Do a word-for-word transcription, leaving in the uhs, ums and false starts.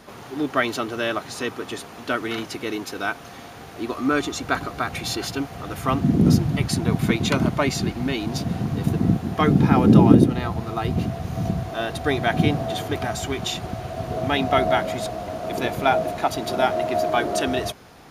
all the brains under there, like I said, but just don't really need to get into that. You've got emergency backup battery system at the front. That's an excellent little feature. That basically means if the boat power dies when out on the lake, uh, to bring it back in, just flick that switch. The main boat batteries, if they're flat, they've cut into that, and it gives the boat ten minutes